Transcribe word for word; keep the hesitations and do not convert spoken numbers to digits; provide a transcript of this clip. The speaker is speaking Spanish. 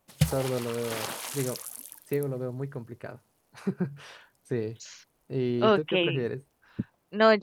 Sordo lo veo, digo, ciego lo veo muy complicado. Sí. ¿Y tú qué Okey. prefieres? No,